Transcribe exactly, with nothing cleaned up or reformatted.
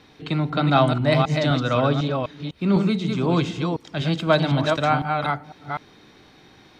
Aqui no canal Nerd de Android, e no vídeo de hoje a gente vai demonstrar